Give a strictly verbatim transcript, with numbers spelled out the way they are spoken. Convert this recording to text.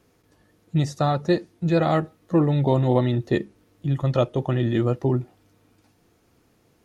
In estate Gerrard prolungò nuovamente il contratto con il Liverpool.